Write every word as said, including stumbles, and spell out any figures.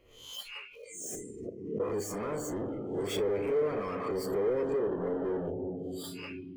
Krismasi husherekewa na Wakristo wote ulimwenguni.